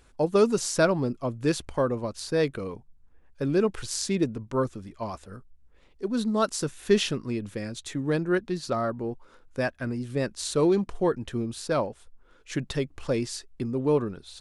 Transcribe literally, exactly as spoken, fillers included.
Although the settlement of this part of Otsego a little preceded the birth of the author, it was not sufficiently advanced to render it desirable that an event so important to himself should take place in the wilderness.